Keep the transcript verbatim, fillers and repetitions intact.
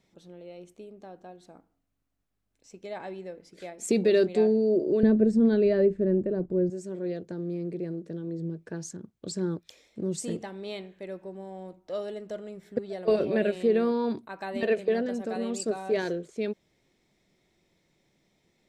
personalidad distinta o tal, o sea, sí que ha habido, sí que hay. Sí, pero tú una personalidad diferente la puedes desarrollar también criándote en la misma casa, o sea, no sé. Sí, también, pero como todo el entorno influye a lo mejor me refiero, me refiero al entorno social, cien por ciento.